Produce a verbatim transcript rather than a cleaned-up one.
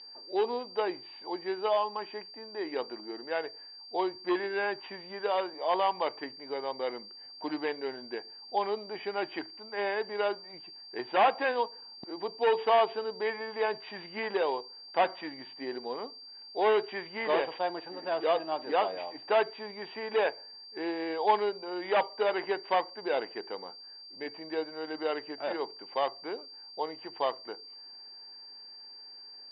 Onu da o ceza alma şeklini de yadırgıyorum. Yani o belirlenen çizgili alan var teknik adamların kulübenin önünde. Onun dışına çıktın. E biraz e zaten o futbol sahasını belirleyen çizgiyle o taç çizgisi diyelim onu. O çizgiyle Galatasaray maçında da ya, ya, ya. taç çizgisiyle e, onun yaptığı hareket farklı bir hareket ama. Metin Diyad'ın öyle bir hareketi evet. yoktu. Farklı. Onunki farklı.